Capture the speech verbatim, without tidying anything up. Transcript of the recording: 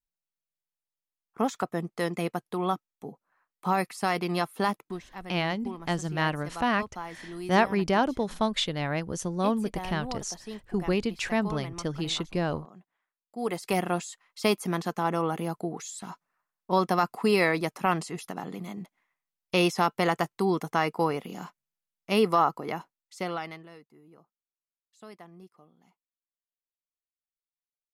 Roskapönttöön teipattu lappu. And, as a matter of fact, that redoubtable functionary was alone with the Countess, who waited trembling till he should go. Kuudes kerros, seitsemänsataa dollaria kuussa. Oltava queer ja transystävällinen. Ei saa pelätä tulta tai koiria. Ei vaakoja, sellainen löytyy jo. Soitan Nikolle.